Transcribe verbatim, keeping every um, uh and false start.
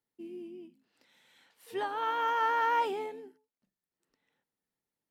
flying